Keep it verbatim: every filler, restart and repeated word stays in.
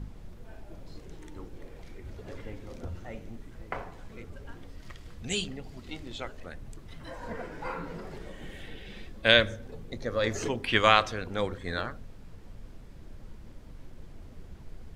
Dat geeft nog wel eigen. Nee, nog goed in de zak blijven. Uh, ik heb wel even een slokje water nodig hierna.